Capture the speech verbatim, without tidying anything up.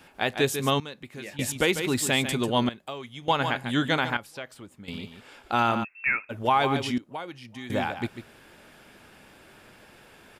at this, at this moment because yeah. he's, he's basically, basically saying to the woman, "Oh, you want to have, you're going to have sex with me. Um, why, why would you? Why would you do that?" that?